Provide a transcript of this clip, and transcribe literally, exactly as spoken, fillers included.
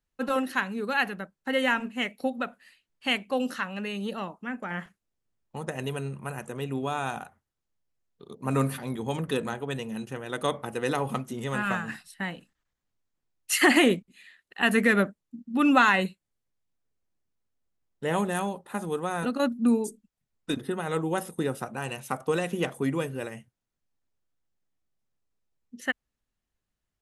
พอโดนขังอยู่ก็อาจจะแบบพยายามแหกคุกแบบแหกกรงขังอะไรอย่างนี้ออกมากกว่านะโอ้แต่อันนี้มันมันอาจจะไม่รู้ว่ามันโดนขังอยู่เพราะมันเกิดมาก็เป็นอย่างนั้นใช่ไหมแล้วก็อาจจะไปเล่าความจริงให้อ่ามันฟังใช่ใช่อาจจะเกิดแบบวุ่นวายแล้วแล้วถ้าสมมติว่าแล้วก็ดูตื่นขึ้นมาแล้วรู้ว่าคุยกับสัตว์ได้เนี่ยสัตว์ตัวแรกที่อยากคุยด้วยคืออะไรสัตว์